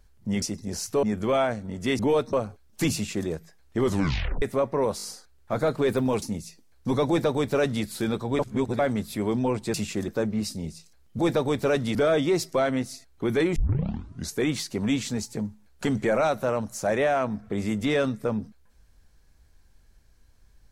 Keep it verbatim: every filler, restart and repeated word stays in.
Не десять, не сто, не два, не десять, год, тысячи лет. И вот этот вопрос, а как вы это можете объяснить? Ну, какой такой традиции, на какой памятью вы можете тысячи лет объяснить? Какой такой традиции? Да, есть память к выдающимся историческим личностям, к императорам, царям, президентам,